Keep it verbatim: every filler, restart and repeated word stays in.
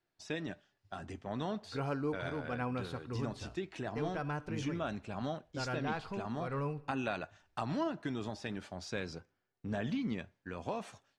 enseigne indépendante euh, d'identité clairement musulmane, clairement islamique, clairement halal. À moins que nos enseignes françaises n'alignent leur offre